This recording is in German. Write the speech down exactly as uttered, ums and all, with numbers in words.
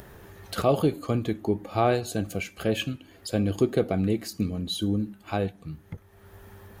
Traurig konnte Gopal sein Versprechen, seine Rückkehr beim nächsten Monsun, halten.